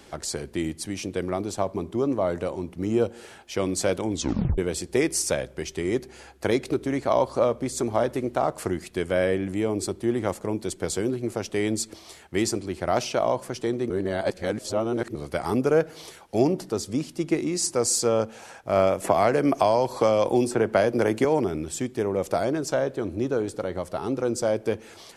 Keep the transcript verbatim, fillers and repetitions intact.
die zwischen dem Landeshauptmann Durnwalder und mir schon seit unserer Universitätszeit besteht, trägt natürlich auch äh, bis zum heutigen Tag Früchte, weil wir uns natürlich aufgrund des persönlichen Verstehens wesentlich rascher auch verständigen, oder der andere. Und das Wichtige ist, dass äh, äh, vor allem auch äh, unsere beiden Regionen, Südtirol auf der einen Seite und Niederösterreich auf der anderen Seite,